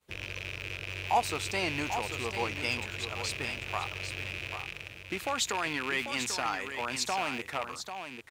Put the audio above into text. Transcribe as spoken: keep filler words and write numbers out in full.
Also, stay in neutral also to avoid dangers of a spinning prop. Before storing your rig inside or installing the cover,